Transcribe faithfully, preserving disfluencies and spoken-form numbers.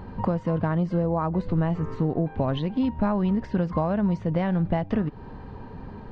koja se organizuje u avgustu mesecu u Požegi, pa u Indeksu razgovaramo i sa Dejanom Petrovićem,